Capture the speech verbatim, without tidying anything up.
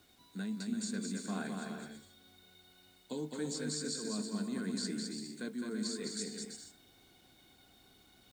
nineteen seventy-five. O Princess Sisawat Manirisi, February sixth.